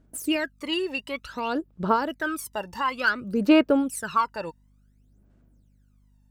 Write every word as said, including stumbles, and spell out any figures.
तस्य three wicket hall भारतं स्पर्धायां विजेतुं सहाकरोत्।